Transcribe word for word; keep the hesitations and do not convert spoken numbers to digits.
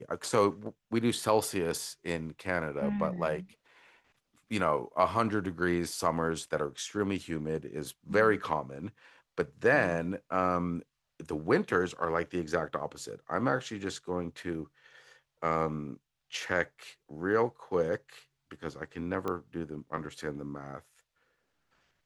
so we do Celsius in Canada, mm. but like, you know, one hundred degrees summers that are extremely humid is very common. But then um, the winters are like the exact opposite. I'm actually just going to um, check real quick because I can never do the understand the math.